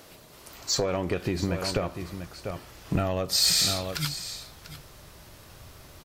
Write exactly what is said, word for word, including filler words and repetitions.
so I don't get these mixed up. Now let's. Now let's